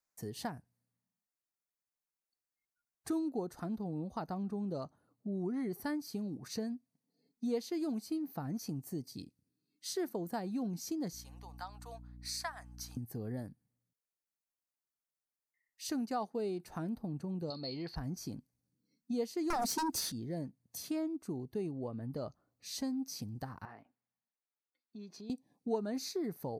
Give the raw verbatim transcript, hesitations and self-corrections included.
慈善。中国传统文化当中的五日三省吾身，也是用心反省自己是否在用心的行动当中善尽责任。圣教会传统中的每日反省，也是用心体认天主对我们的深情大爱，以及我们是否